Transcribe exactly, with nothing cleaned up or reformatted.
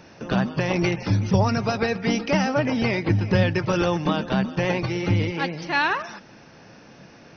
काटेंगे फोन पर बेबी कैवड़िए कितने डिप्लोमा काटेंगे। अच्छा